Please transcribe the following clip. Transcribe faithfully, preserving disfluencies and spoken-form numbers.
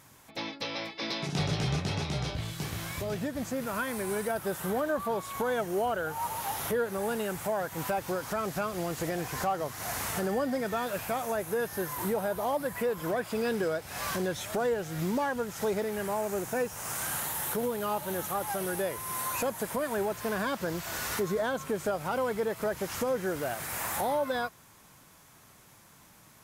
Well, as you can see behind me, we've got this wonderful spray of water here at Millennium Park. In fact, we're at Crown Fountain once again in Chicago. And the one thing about a shot like this is you'll have all the kids rushing into it, and the spray is marvelously hitting them all over the face, cooling off in this hot summer day. Subsequently, what's going to happen is you ask yourself, how do I get a correct exposure of that? All that